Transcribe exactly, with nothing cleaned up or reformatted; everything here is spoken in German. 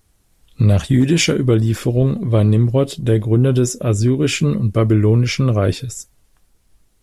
Nach jüdischer Überlieferung war Nimrod der Gründer des Assyrischen und Babylonischen Reiches.